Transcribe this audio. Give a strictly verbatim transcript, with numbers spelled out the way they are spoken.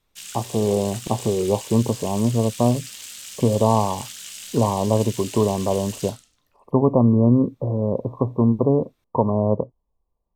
hace, hace ya cientos de años, ¿verdad? Que era la, la agricultura en Valencia. Luego también eh, es costumbre comer